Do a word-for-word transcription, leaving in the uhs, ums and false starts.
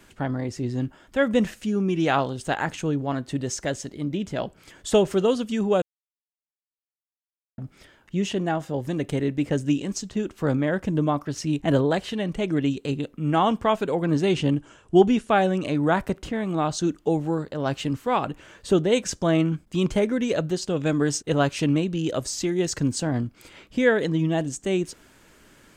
primary season, there have been few media outlets that actually wanted to discuss it in detail. So for those of you who have, you should now feel vindicated, because the Institute for American Democracy and Election Integrity, a nonprofit organization, will be filing a racketeering lawsuit over election fraud. So they explain the integrity of this November's election may be of serious concern. Here in the United States,